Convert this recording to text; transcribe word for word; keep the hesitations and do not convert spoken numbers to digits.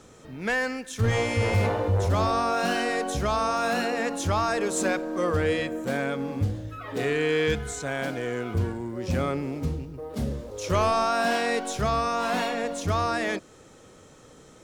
Mentry, try, try, try to separate them. It's an illusion. Try, try, try and